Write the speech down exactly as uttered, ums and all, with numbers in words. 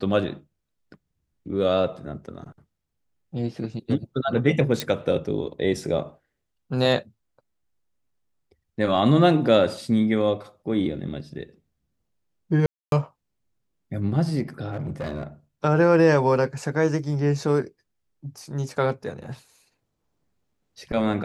とマジ、うわーってなったな。エースが死んじゃもっとなんか出て欲しかったと、エースが。う。ね。でもあのなんか死に際はかっこいいよね、マジで。いや、いや、マジか、みたいな。あれはね、もうなんか社会的現象に近かったよね。しかもなん